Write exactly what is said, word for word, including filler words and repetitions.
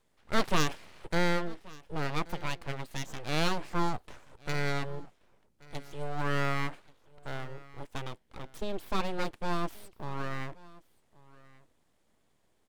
Okay. Um, well, that's a great conversation. I hope, um, if you're, um, within a, a team setting like this, or